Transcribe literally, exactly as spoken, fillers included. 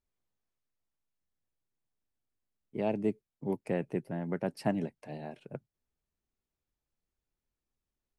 यार देख, वो कहते तो हैं बट अच्छा नहीं लगता यार अब।